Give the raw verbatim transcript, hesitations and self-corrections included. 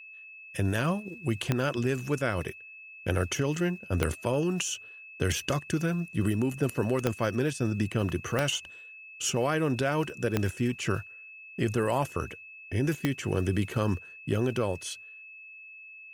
And now we cannot live without it. And our children and their phones, they're stuck to them. You remove them for more than five minutes and they become depressed. So I don't doubt that in the future, if they're offered, in the future when they become young adults,